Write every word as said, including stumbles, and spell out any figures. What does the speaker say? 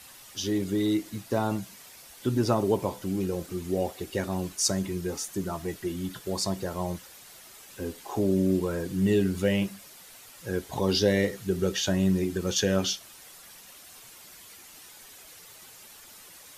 G V, I T A M, tous des endroits partout. Et là, on peut voir que quarante-cinq universités dans vingt pays, trois cent quarante euh, cours, euh, mille vingt euh, projets de blockchain et de recherche.